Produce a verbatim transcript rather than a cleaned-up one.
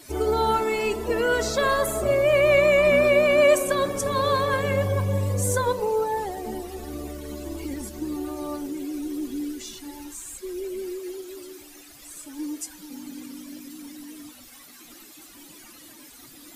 Glory you shall see sometime, somewhere. His glory you shall see sometime.